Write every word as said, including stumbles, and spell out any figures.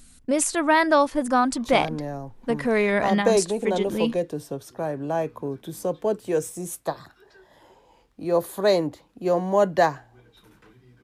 Mister Randolph has gone to bed, channel. the courier mm. announced beg, frigidly. Don't forget to subscribe, like, oh, to support your sister, your friend, your mother.